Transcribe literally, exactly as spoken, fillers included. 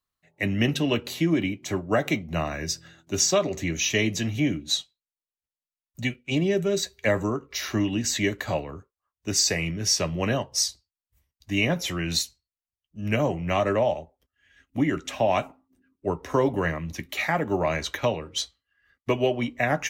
and mental acuity to recognize the subtlety of shades and hues. Do any of us ever truly see a color the same as someone else? The answer is no, not at all. We are taught or programmed to categorize colors, but what we actually